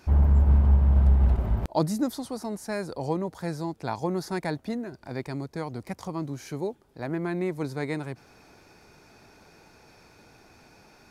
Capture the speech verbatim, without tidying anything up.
En mille neuf cent soixante-seize, Renault présente la Renault cinq Alpine avec un moteur de quatre-vingt-douze chevaux. La même année, Volkswagen